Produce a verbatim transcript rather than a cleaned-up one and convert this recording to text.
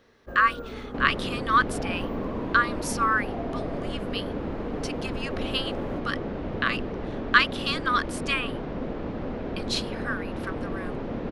I... I cannot stay. I'm sorry, believe me, to give you pain, but I... I cannot stay. And she hurried from the room.